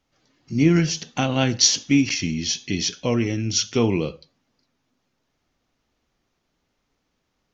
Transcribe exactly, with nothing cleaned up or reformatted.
Nearest allied species is "Oriens gola".